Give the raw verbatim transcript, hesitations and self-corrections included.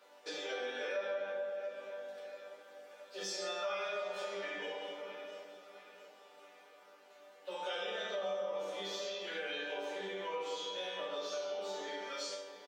και συναντάει τον Φίλιππο. Το καλεί να τον ακολουθήσει και ο Φίλιππος, έχοντας ακούσει τη διδασκαλία